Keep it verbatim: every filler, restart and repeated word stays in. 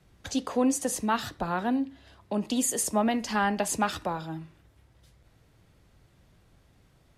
Die Kunst des Machbaren, und dies ist momentan das Machbare.